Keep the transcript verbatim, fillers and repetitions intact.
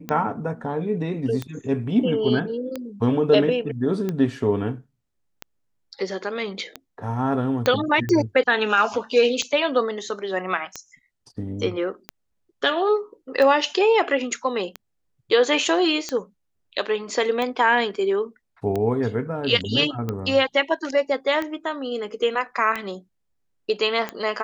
alimentar da carne deles. Isso é bíblico, né? Sim, Foi um é mandamento que bíblico, Deus ele deixou, né? exatamente. Caramba, Então que não vai ter respeito ao animal porque a gente tem o domínio sobre os animais, sim. entendeu? Então, eu acho que é pra gente comer. Deus deixou isso. É pra gente se alimentar, entendeu? Foi, é verdade, E, bem e, lembrado, e velho. até pra tu ver que até as vitaminas que tem na carne, que tem na, na